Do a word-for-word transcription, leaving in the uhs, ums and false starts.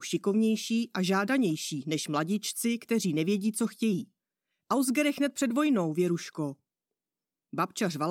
šikovnější a žádanější než mladíčci, kteří nevědí, co chtějí. Ausgerechnet před vojnou, Věruško. Babča řvala